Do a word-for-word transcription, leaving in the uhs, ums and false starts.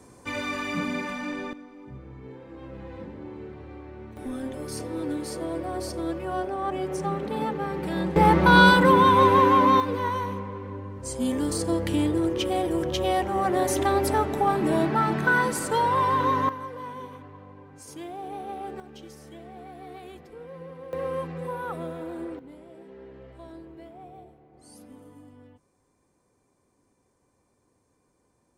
Quando sono sola sogno all'orizzonte mancano le parole. Sì, lo so che non c'è luce in una stanza quando manca il sole. Se non ci sei tu con me, con me su.